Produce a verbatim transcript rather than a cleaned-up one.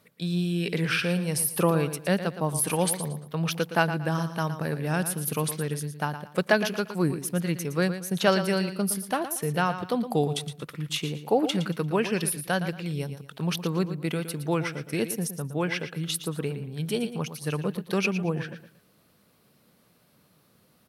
и решение строить это по-взрослому, потому что тогда там появляются взрослые результаты. Вот так же, как вы. Смотрите, вы сначала делали консультации, да, а потом коучинг подключили. Коучинг — это больше результат для клиента, потому что вы берете большую ответственность на большее количество времени, и денег можете заработать тоже больше.